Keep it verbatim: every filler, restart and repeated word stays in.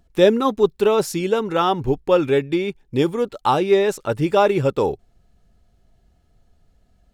તેમનો પુત્ર સીલમ રામ ભુપ્પલ રેડ્ડી નિવૃત્ત આઈએએસ અધિકારી હતો.